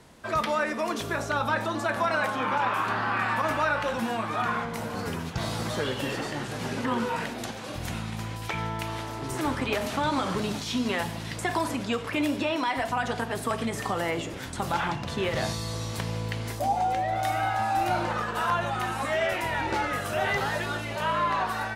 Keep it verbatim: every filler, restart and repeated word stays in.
Acabou aí, vamos dispersar. Vai, todo mundo sai fora daqui, vai. Vamos embora todo mundo. Vamos sair daqui, você Vamos. Você não queria fama, bonitinha? Você conseguiu, porque ninguém mais vai falar de outra pessoa aqui nesse colégio. Sua barraqueira.